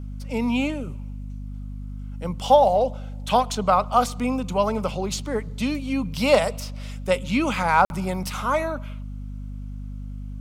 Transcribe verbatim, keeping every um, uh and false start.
in you. And Paul talks about us being the dwelling of the Holy Spirit. Do you get that you have the entire